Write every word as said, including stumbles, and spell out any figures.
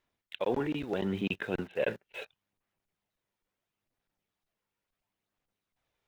Only when he consents.